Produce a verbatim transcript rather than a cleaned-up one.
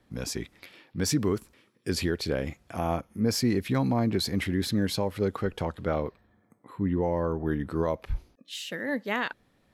Missy. Missy Booth is here today. Uh, Missy, if you don't mind just introducing yourself really quick, talk about who you are, where you grew up. Sure, yeah.